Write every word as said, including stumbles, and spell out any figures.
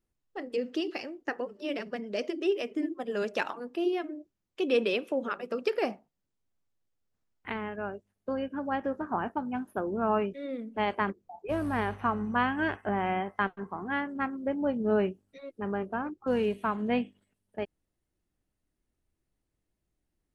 Mình dự kiến khoảng tầm bao nhiêu để mình để tôi biết để tôi, mình lựa chọn cái um, cái địa điểm phù hợp để tổ chức rồi. À rồi, tôi hôm qua tôi có hỏi phòng nhân sự rồi, Ừ. là tầm để mà phòng ban á là tầm khoảng à, năm đến mười người, Ừ. mà mình có mười phòng đi